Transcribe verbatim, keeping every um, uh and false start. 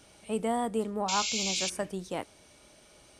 عداد المعاقين جسديا.